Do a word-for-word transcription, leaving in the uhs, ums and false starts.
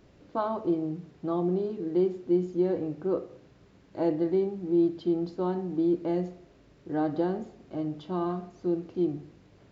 found in nominee list this year include Adelene Wee Chin Suan B S Rajhans and Chua Soo Khim